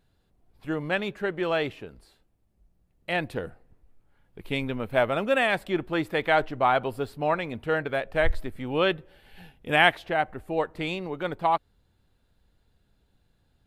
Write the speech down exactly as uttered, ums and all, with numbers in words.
through many tribulations, enter the kingdom of heaven. I'm going to ask you to please take out your Bibles this morning and turn to that text, if you would, in Acts chapter fourteen. We're going to talk